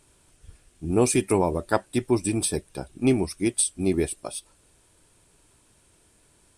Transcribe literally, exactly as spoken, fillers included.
No s'hi trobava cap tipus d'insecte, ni mosquits ni vespes.